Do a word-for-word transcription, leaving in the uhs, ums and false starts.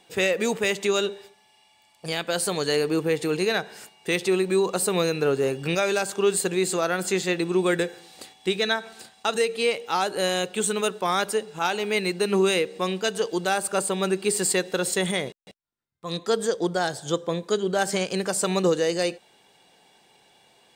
फे ब्यू फेस्टिवल यहाँ पे असम हो जाएगा, ब्यू फेस्टिवल, ठीक है ना। फेस्टिवल ब्यू असम के अंदर हो जाएगा। गंगा विलास क्रूज सर्विस वाराणसी से डिब्रूगढ़, ठीक है ना। अब देखिए आज क्वेश्चन नंबर पाँच, हाल ही में निधन हुए पंकज उदास का संबंध किस क्षेत्र से है? पंकज उदास, जो पंकज उदास हैं इनका संबंध हो जाएगा